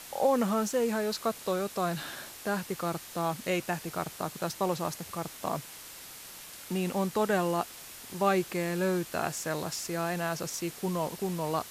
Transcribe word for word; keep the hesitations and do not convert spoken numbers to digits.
onhan se ihan, jos katsoo jotain tähtikarttaa, ei tähtikarttaa, kun tästä valosaastekarttaa, niin on todella vaikea löytää sellaisia enää sellaisia kunnolla